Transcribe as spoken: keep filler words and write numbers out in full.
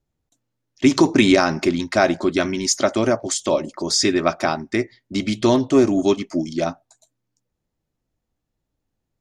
Ricoprì anche l'incarico di amministratore apostolico, sede vacante, di Bitonto e Ruvo di Puglia.